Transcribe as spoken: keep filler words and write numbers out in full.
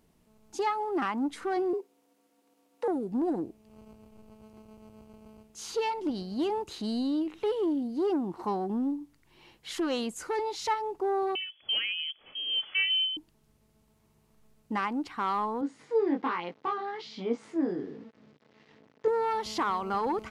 江南春，杜牧。千里莺啼绿映红，水村山郭南朝四百八十寺，多少楼台。